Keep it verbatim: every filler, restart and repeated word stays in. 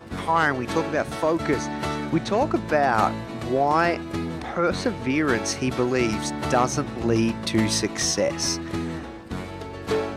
Kyron, we talk about focus. We talk about why perseverance, he believes, doesn't lead to success.